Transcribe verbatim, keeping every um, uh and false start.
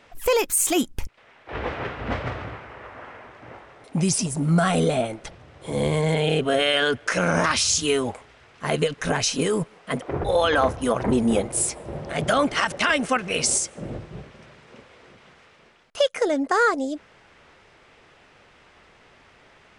Philip, sleep. This is my land. I will crush you. I will crush you and all of your minions. I don't have time for this. Pickle and Barney.